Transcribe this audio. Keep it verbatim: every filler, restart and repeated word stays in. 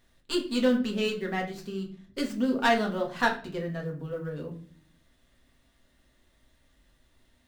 If you don't behave, Your Majesty, this blue island will have to get another Boolaroo.